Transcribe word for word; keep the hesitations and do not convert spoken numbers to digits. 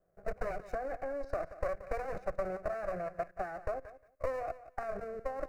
Protection è un software che riesce a penetrare nel mercato e ad imporre